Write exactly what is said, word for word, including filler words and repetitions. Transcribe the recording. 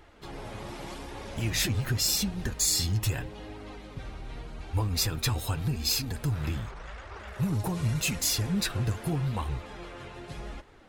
也是一个新的起点。梦想召唤内心的动力，目光凝聚前程的光芒。